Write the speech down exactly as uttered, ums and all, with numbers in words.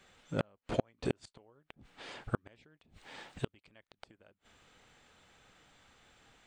uh, point is stored or measured, it'll be connected to that